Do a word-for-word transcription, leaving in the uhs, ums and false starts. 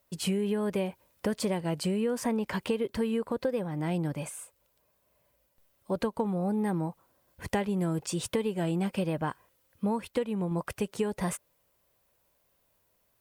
重要でどちらが重要さに欠けるということではないのです。男も女も二人のうち一人がいなければもう一人も目的を達成